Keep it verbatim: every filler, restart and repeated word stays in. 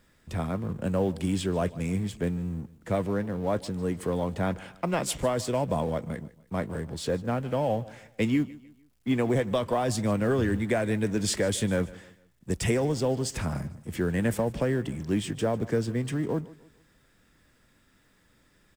time, an old geezer like me who's been covering or watching the league for a long time. I'm not surprised at all by what Mike, Mike Vrabel said, not at all. And you, you know, we had Buck Rising on earlier, and you got into the discussion of the tale as old as time. If you're an N F L player, do you lose your job because of injury, or